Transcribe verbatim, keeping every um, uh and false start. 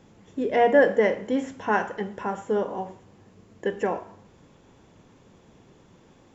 he added that this part and parcel of the job